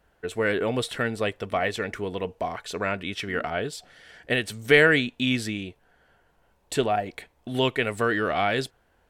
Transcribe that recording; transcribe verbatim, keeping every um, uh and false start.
where it almost turns like the visor into a little box around each of your eyes. And it's very easy to like look and avert your eyes.